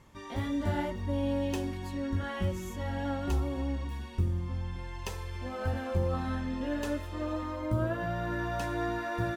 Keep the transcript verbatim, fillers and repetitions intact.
And I think to myself, what a wonderful world.